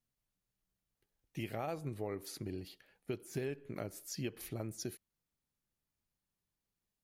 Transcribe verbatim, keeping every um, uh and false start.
Die Rasenwolfsmilch wird selten als Zierpflanze